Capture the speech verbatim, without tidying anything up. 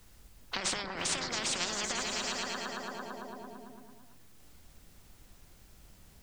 还是女性的悬疑的。